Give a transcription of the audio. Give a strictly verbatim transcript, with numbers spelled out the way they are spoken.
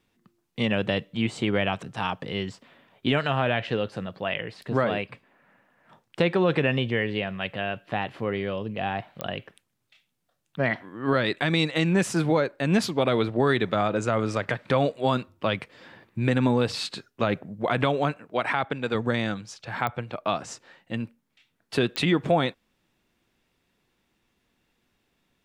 you know, that you see right off the top is you don't know how it actually looks on the players. Because, right. like, take a look at any jersey on, like, a fat forty-year-old guy. Like, there. Right. I mean, and this is what, and this is what I was worried about, is I was like, I don't want, like, minimalist, like, I don't want what happened to the Rams to happen to us. And to to your point,